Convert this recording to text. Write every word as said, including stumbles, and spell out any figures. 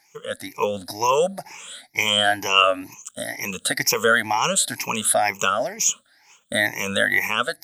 at the Old Globe, and um, and the tickets are very modest. They're twenty-five dollars, and, and there you have it.